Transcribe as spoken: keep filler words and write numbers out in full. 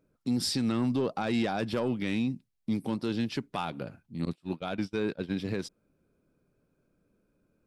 ensinando a I A de alguém enquanto a gente paga. Em outros lugares a gente recebe